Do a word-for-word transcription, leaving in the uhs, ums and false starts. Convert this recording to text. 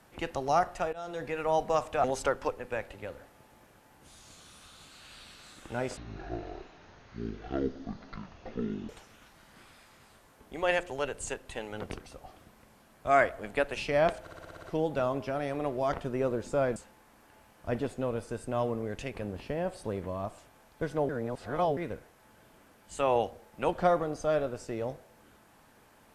Get the Loctite on there, get it all buffed up. We'll start putting it back together. Nice. You might have to let it sit ten minutes or so. All right, we've got the shaft cooled down. Johnny, I'm going to walk to the other side. I just noticed this now when we were taking the shaft sleeve off. There's no bearing at all either. So, no carbon side of the seal.